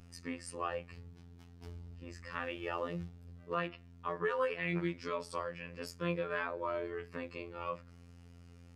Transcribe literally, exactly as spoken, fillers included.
speaks like he's kind of yelling. Like a really angry drill sergeant. Just think of that while you're thinking of